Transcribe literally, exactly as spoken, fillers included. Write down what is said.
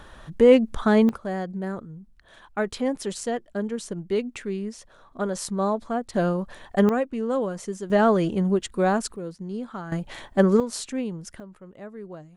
Big pine-clad mountain. Our tents are set under some big trees on a small plateau, and right below us is a valley in which grass grows knee-high and little streams come from every way.